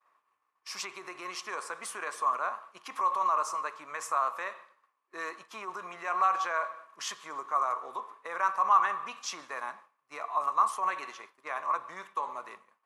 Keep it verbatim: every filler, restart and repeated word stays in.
şu şekilde genişliyorsa bir süre sonra iki proton arasındaki mesafe iki yılda milyarlarca ışık yılı kadar olup evren tamamen Big Chill denen diye anılan sona gelecektir. Yani ona büyük donma deniyor.